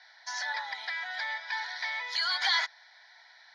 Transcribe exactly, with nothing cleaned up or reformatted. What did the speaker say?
You got